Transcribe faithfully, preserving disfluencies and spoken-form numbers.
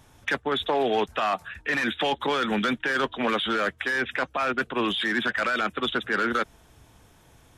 que ha puesto a Bogotá en el foco del mundo entero como la ciudad que es capaz de producir y sacar adelante los textiles gratuitos.